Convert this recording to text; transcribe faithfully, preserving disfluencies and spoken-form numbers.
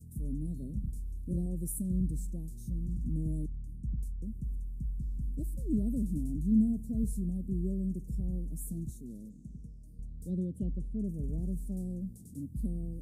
for another, with all the same distraction, noise. If, on the other hand, you know a place you might be willing to call a sanctuary, whether it's at the foot of a waterfall, in a carol,